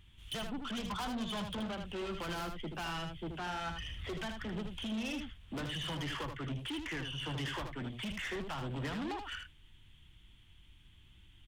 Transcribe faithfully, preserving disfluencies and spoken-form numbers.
j'avoue que les bras nous en tombent un peu, voilà, c'est pas, c'est pas, c'est pas très optimiste. Ben, ce sont des choix politiques, ce sont des choix politiques faits par le gouvernement.